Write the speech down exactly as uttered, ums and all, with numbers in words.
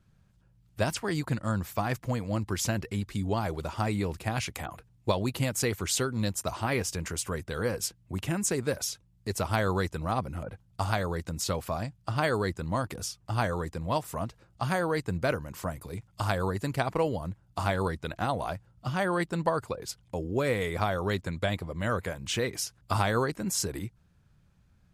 That's where you can earn five point one percent A P Y with a high-yield cash account. While we can't say for certain it's the highest interest rate there is, we can say this. It's a higher rate than Robinhood, a higher rate than SoFi, a higher rate than Marcus, a higher rate than Wealthfront, a higher rate than Betterment, frankly, a higher rate than Capital One, a higher rate than Ally, a higher rate than Barclays, a way higher rate than Bank of America and Chase, a higher rate than Citi,